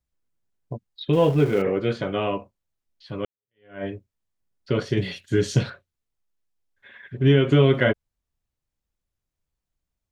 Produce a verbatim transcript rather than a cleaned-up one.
说到这个，我就想到想到 A I 做心理咨商，你有这种感？